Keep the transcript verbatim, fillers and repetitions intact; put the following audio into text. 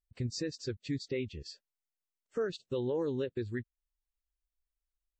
consists of two stages. First, the lower lip is re